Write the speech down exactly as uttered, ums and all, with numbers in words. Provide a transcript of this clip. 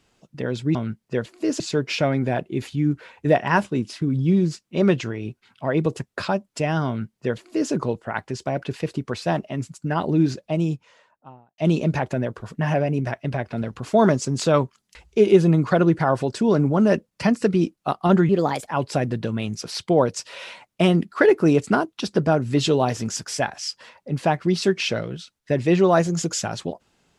There's um, there's research showing that if you that athletes who use imagery are able to cut down their physical practice by up to fifty percent and not lose any uh, any impact on their not have any impact on their performance. And so it is an incredibly powerful tool, and one that tends to be uh, underutilized outside the domains of sports. And critically, it's not just about visualizing success. In fact, research shows that visualizing success will